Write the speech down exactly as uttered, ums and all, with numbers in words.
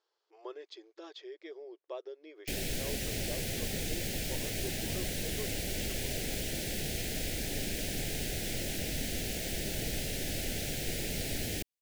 મને ચિંતા છે કે હું ઉત્પાદનની વિશેષતાઓ સમજાવતી વખતે મહત્વપૂર્ણ વિગતો ચૂકી શકું છું.